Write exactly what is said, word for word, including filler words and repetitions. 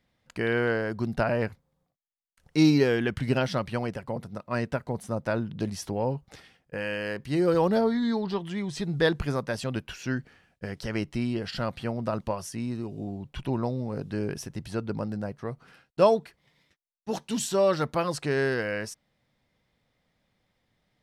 que Gunther est euh, le plus grand champion intercontinental, intercontinental de l'histoire. Euh, puis on a eu aujourd'hui aussi une belle présentation de tous ceux euh, qui avaient été champions dans le passé, au, tout au long euh, de cet épisode de Monday Night Raw. Donc, pour tout ça, je pense que euh,